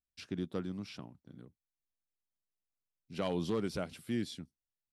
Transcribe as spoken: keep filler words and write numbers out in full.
escrito ali no chão, entendeu? Já usou esse artifício?